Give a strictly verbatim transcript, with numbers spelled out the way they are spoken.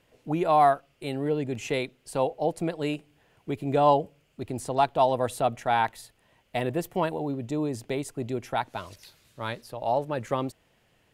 we are in really good shape. So ultimately, we can go, we can select all of our sub tracks, and at this point, what we would do is basically do a track bounce, right? So all of my drums